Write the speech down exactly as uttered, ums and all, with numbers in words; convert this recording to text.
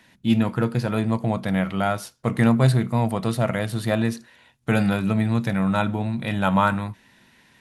Y no creo que sea lo mismo como tenerlas, porque uno puede subir como fotos a redes sociales, pero no es lo mismo tener un álbum en la mano